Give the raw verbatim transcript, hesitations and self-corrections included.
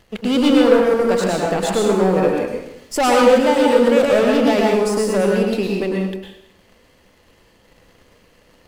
T B ನೋಡೋಕ್ಕೂ ಕಷ್ಟ ಆಗುತ್ತೆ, ಅಷ್ಟೊಂದು ನೋವಿರುತ್ತೆ. ಸೊ ಅವರೆಲ್ಲ ಏನಂದರೆ ಅರ್ಲಿ ಡಯಾಗ್ನೋಸಿಸ್, ಅರ್ಲಿ ಟ್ರೀಟ್ಮೆಂಟ್